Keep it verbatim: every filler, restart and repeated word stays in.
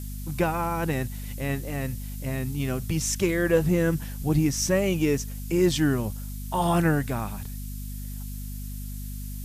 God and and and and you know be scared of him. What he is saying is, Israel, honor God.